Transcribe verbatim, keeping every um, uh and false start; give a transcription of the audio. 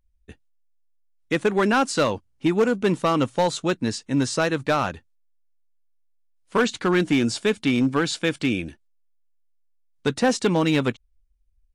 If it were not so, he would have been found a false witness in the sight of God. First Corinthians fifteen verse fifteen. The testimony of a